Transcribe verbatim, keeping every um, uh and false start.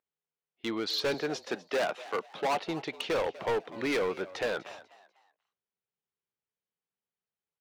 He was sentenced to death for plotting to kill Pope Leo the tenth.